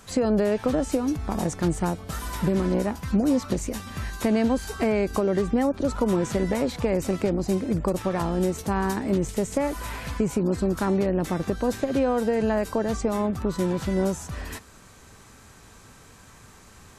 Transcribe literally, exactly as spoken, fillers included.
Opción de decoración para descansar de manera muy especial. Tenemos eh, colores neutros como es el beige, que es el que hemos incorporado en, esta, en este set. Hicimos un cambio en la parte posterior de la decoración, pusimos unos